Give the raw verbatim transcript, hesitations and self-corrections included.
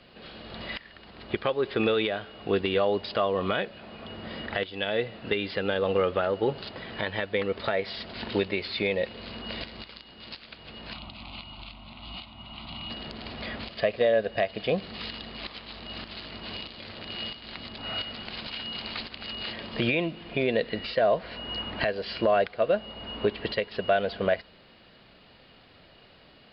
You're probably familiar with the old style remote. As you know, these are no longer available and have been replaced with this unit. Take it out of the packaging. The un unit itself has a slide cover which protects the buttons from accident.